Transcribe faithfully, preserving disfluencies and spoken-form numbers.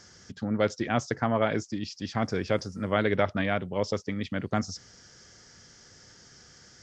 tun, weil es die erste Kamera ist, die ich, die ich hatte. Ich hatte eine Weile gedacht, naja, du brauchst das Ding nicht mehr, du kannst es